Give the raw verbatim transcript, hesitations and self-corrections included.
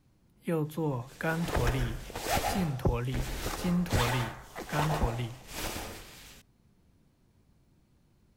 又作干陀利、净陀利、金陀利、干陀利。